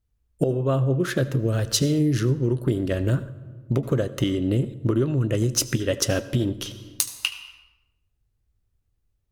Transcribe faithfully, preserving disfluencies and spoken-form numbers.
Obubaho bushatu bwa kyenju burukwingana bukuratiine buri omunda y'ekipiira kya pinki.